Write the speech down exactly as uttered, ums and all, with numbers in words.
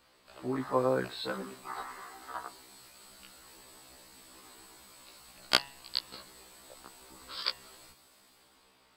forty-five, seventy.